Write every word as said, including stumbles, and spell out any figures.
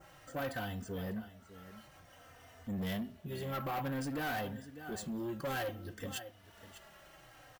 fly tying thread, and then, using our bobbin as a guide, we'll smoothly glide the pinched